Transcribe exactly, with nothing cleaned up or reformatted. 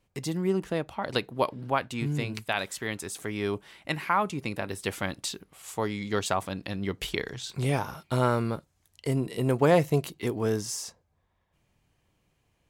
it didn't really play a part. Like, what what do you mm. think that experience is for you? And how do you think that is different for you, yourself and, and your peers? Yeah. Um, in, in a way, I think it was...